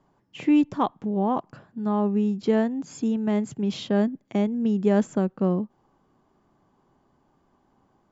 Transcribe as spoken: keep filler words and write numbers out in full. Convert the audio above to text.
TreeTop Walk Norwegian Seamen's Mission and Media Circle